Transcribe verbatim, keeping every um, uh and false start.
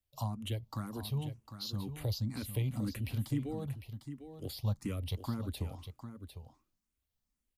object grabber object tool. Grabber so tool. pressing F eight so on the computer keyboard, computer keyboard will select the object grabber tool. Object grabber tool.